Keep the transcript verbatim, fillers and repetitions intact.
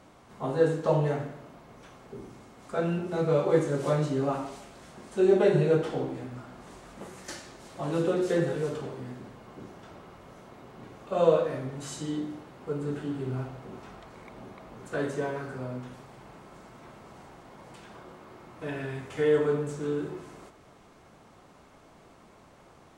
好，这是动量，跟那个位置的关系的话，这就变成一个椭圆嘛，好，就都变成一个椭圆，二 m c 分之 p 平方，再加那个，呃 k 分之